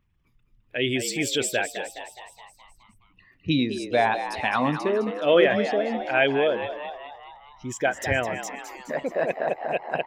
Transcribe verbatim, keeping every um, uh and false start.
He's he's just that good. He's that talented? Oh, yeah. I would. He's got He's talent. talent.